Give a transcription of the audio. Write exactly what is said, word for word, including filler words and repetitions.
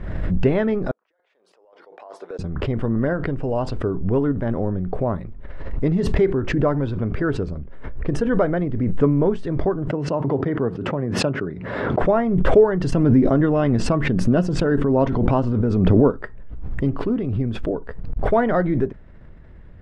Damning objections to logical positivism came from American philosopher Willard Van Orman Quine. In his paper, Two Dogmas of Empiricism, considered by many to be the most important philosophical paper of the twentieth century, Quine tore into some of the underlying assumptions necessary for logical positivism to work, including Hume's fork. Quine argued that